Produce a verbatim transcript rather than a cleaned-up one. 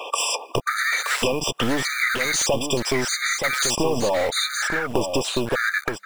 Use substances, substance snowball, snowball, disregard.